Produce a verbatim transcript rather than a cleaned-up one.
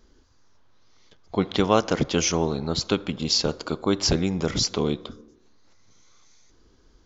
культиватор тяжелый на сто пятьдесят какой цилиндр стоит